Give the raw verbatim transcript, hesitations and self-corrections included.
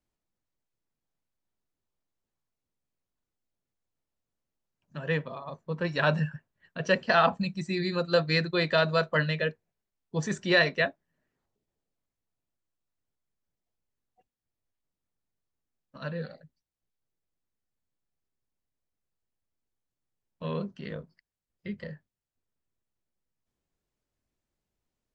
अरे वाह, वो तो याद है। अच्छा, क्या आपने किसी भी मतलब वेद को एक आध बार पढ़ने का कोशिश किया है क्या? अरे वाह। Okay okay. ठीक है।